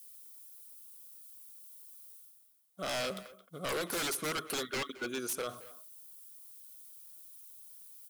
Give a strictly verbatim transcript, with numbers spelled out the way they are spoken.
اه. آه، ممكن السنوركلينج برضه لذيذ الصراحة.